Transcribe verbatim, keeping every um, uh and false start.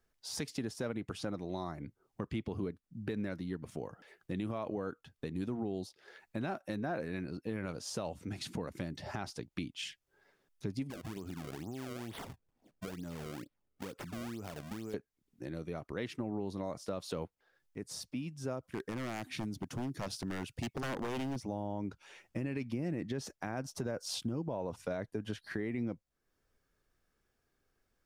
sixty to seventy percent of the line were people who had been there the year before. They knew how it worked. They knew the rules. And that, and that in, in and of itself makes for a fantastic beach. Because you've got people who know the rules. They know what to do, how to do it. They know the operational rules and all that stuff. So it speeds up your interactions between customers. People aren't waiting as long. And it, again, it just adds to that snowball effect of just creating a